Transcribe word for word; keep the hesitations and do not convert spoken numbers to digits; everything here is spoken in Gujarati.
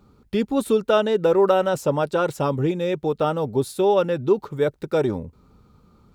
ટીપુ સુલતાને દરોડાના સમાચાર સાંભળીને પોતાનો ગુસ્સો અને દુઃખ વ્યક્ત કર્યું.